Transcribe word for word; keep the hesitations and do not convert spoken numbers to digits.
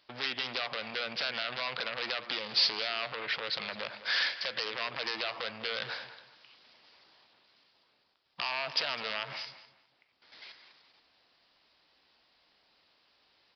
不一定叫馄饨，在南方可能会叫扁食啊，或者说什么的，在北方它就叫馄饨。啊，这样子吗？